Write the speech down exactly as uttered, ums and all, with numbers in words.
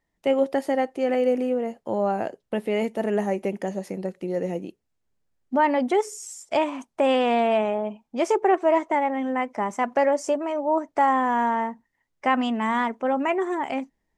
¿Te gusta hacer a ti al aire libre o ah, prefieres estar relajadita en casa haciendo actividades allí? Bueno, yo, s- este, yo sí prefiero estar en la casa, pero sí me gusta caminar, por lo menos